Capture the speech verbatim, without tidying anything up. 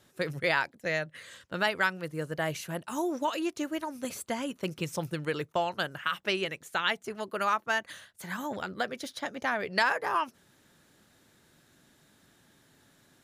reacting. My mate rang me the other day. She went, oh, what are you doing on this date? Thinking something really fun and happy and exciting was going to happen. I said, oh, and let me just check my diary. No, no, I'm